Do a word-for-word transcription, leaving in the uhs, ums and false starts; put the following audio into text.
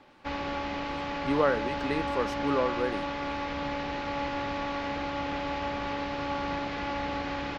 You are a week late for school already.